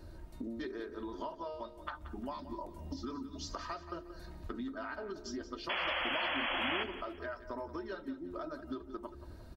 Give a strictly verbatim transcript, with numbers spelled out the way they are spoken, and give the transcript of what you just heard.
والغضب والحق ببعض الالفاظ غير المستحبه، فبيبقى عاوز يتشبث ببعض الامور الاعتراضيه اللي يقول انا قدرت بقى.